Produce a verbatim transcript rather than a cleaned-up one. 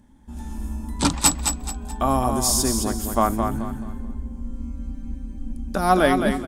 Oh, this seems like fun. Darling.